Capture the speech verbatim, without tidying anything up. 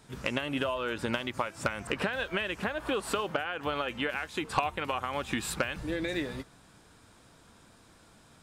ninety dollars and ninety-five cents. It kind of, man, it kind of feels so bad when like you're actually talking about how much you spent. You're an idiot.